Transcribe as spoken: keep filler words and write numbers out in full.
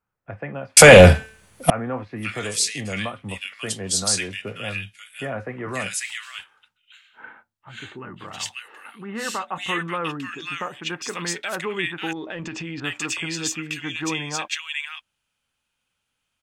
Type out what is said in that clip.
I think that's fair. I mean, obviously, you put it, you know, much more succinctly than I did, but um, yeah, I think you're right. I'm just lowbrow. We hear about upper and lower Egypt. Is that significant? I mean, as all these little entities and sort of communities are joining up.